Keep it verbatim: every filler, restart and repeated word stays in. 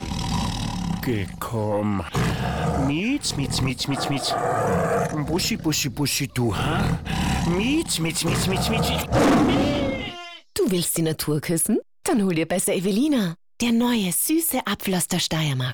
Gekommen. Mietz, Mietz, Mietz, Mietz, Mietz. Buschi, Buschi, Buschi, du, ha? Mietz, Mietz, Mietz, Mietz, Mietz. Du willst die Natur küssen? Dann hol dir besser Evelina. Der neue, süße Apfel aus der Steiermark.